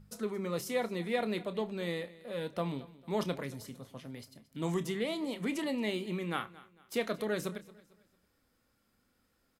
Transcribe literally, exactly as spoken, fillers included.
милостливый, милосердный, верный и подобные э, тому. Можно произносить в схожем месте. Но выделенные, выделенные имена, те, которые запрещены,